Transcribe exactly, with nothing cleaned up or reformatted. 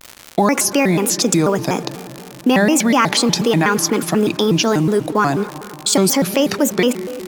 or experience to deal with it. Mary's reaction to the announcement from the angel in Luke one shows her faith was based